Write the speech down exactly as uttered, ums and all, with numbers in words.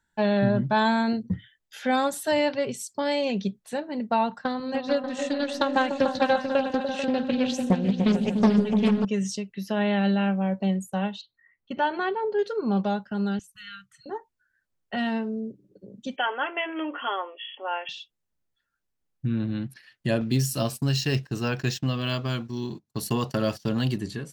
Hı Ee, hı. Ben Fransa'ya ve İspanya'ya gittim. Hani Balkanları düşünürsen belki o tarafları da düşünebilirsin. Hem gezecek güzel yerler var benzer. Gidenlerden duydun mu Balkanlar seyahatini? Ee, Gidenler memnun kalmışlar. Hı hı. Ya biz aslında şey kız arkadaşımla beraber bu Kosova taraflarına gideceğiz.